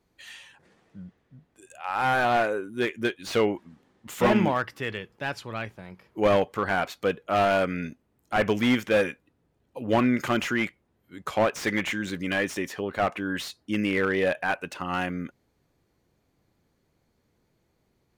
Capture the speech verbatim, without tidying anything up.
Uh, the, the, so from Denmark did it. That's what I think. Well, perhaps, but um, I believe that one country caught signatures of United States helicopters in the area at the time.